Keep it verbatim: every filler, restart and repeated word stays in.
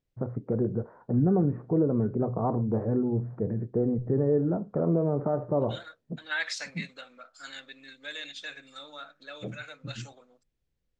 في الكارير ده. انما مش كل لما يجي لك عرض حلو في كارير تاني تاني، لا الكلام ده ما ينفعش طبعا. انا انا عكسك جدا بقى. انا بالنسبه لي انا شايف ان هو في الاول وفي الاخر ده شغله.